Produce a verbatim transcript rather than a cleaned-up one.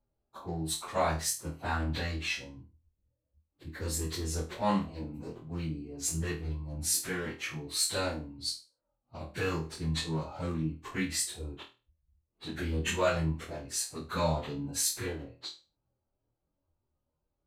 calls Christ the foundation, because it is upon him that we, as living and spiritual stones, are built into a holy priesthood, to be a dwelling place for God in the Spirit.